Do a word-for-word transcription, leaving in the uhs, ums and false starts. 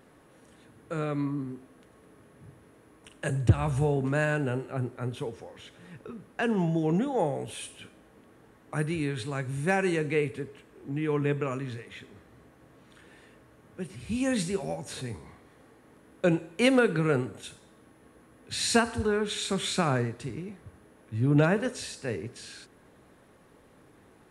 um, and Davos man and, and, and so forth. And more nuanced ideas like variegated neoliberalization. But here's the odd thing. An immigrant settler society, United States,